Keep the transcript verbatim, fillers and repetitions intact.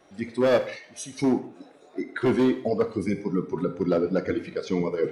Dis-toi, s'il faut crever, on va crever pour, le, pour, la, pour la, la qualification.